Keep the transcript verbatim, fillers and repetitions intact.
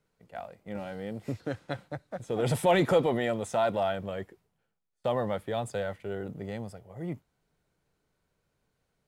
in Cali. You know what I mean? So there's a funny clip of me on the sideline, like Summer, my fiance, after the game was like, "What were you